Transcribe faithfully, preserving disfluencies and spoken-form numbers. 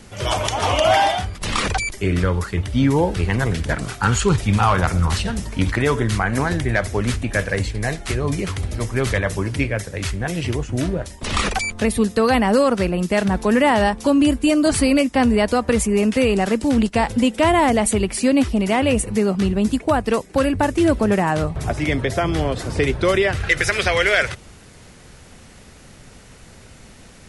El objetivo es ganar la interna. Han subestimado la renovación y creo que el manual de la política tradicional quedó viejo. Yo creo que a la política tradicional le llegó su Uber. Resultó ganador de la interna colorada, convirtiéndose en el candidato a presidente de la República de cara a las elecciones generales de dos mil veinticuatro por el Partido Colorado. Así que empezamos a hacer historia, empezamos a volver.